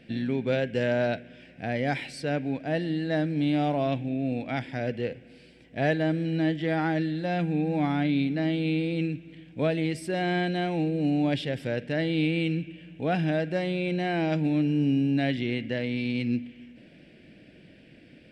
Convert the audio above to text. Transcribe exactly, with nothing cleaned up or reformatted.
لبدا أيحسب أن لم يره أحد ألم نجعل له عينين ولسانا وشفتين وهديناه النجدين